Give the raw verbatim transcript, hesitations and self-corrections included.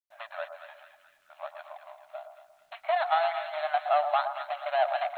It's kind of hard to give enough a lot to think about when it